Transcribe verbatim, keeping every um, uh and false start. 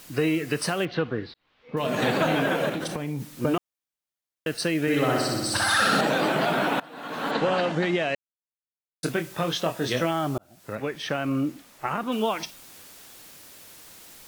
The the Teletubbies. Right. Okay. Can you explain? Not a T V license. Well, yeah, it's a big post office yep. drama, correct. which um, I haven't watched.